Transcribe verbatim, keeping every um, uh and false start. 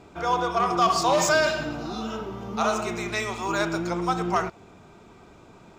प्यो दे मरण दा अफसोस है। अर्ज की नहीं हुजूर है तो कलमा जो पढ़